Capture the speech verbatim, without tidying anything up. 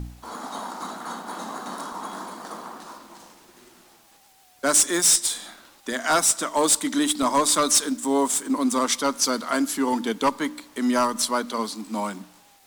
Das ist der erste ausgeglichene Haushaltsentwurf in unserer Stadt seit Einführung der Doppik im Jahre zweitausendneun.